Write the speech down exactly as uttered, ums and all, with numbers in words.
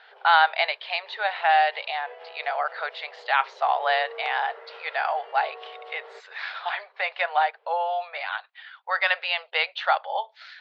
Um, and it came to a head, and, you know, our coaching staff saw it, and, you know, like, it's, I'm thinking, like, oh, man, we're going to be in big trouble.